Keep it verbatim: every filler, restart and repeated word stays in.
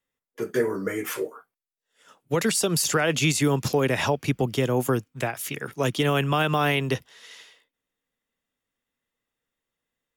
that they were made for. What are some strategies you employ to help people get over that fear? Like, you know, in my mind,